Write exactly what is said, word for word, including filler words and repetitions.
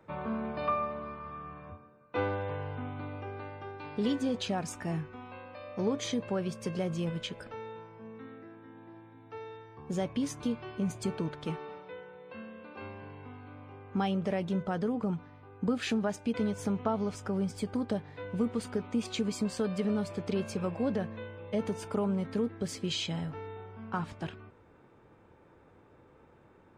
Лидия Чарская. Лучшие повести для девочек. Записки институтки. Моим дорогим подругам, бывшим воспитанницам Павловского института выпуска тысяча восемьсот девяносто третьего года, этот скромный труд посвящаю. Автор.